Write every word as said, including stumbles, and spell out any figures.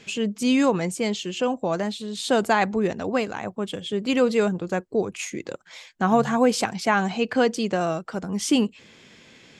是基于我们现实生活，但是设在不远的未来，或者是第六季有很多在过去的，然后他会想象黑科技的可能性。